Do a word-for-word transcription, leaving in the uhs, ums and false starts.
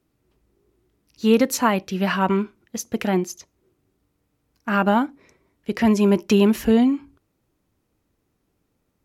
Jede Zeit, die wir haben, ist begrenzt. Aber wir können sie mit dem füllen,